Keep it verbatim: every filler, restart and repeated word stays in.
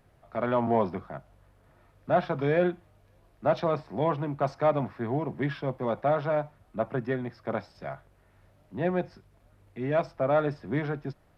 королем воздуха. Наша дуэль началась сложным каскадом фигур высшего пилотажа на предельных скоростях. Немец и я старались выжать из